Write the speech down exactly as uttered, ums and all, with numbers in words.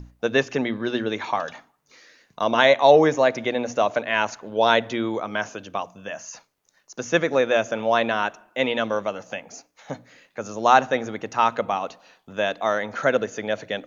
that this can be really, really hard. Um, I always like to get into stuff and ask, why do a message about this? Specifically this, and why not any number of other things? Because there's a lot of things that we could talk about that are incredibly significant